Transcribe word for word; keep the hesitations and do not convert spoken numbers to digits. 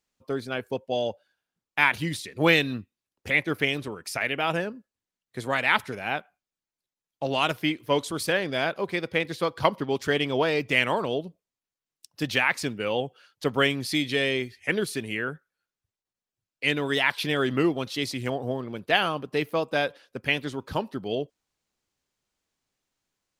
Thursday Night Football at Houston when Panther fans were excited about him. Because right after that, a lot of folks were saying that, okay, the Panthers felt comfortable trading away Dan Arnold to Jacksonville to bring C J Henderson here in a reactionary move once J C Horn went down, but they felt that the Panthers were comfortable